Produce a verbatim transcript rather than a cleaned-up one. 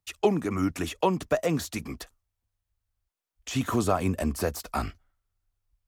ungemütlich und beängstigend.« Chico sah ihn entsetzt an.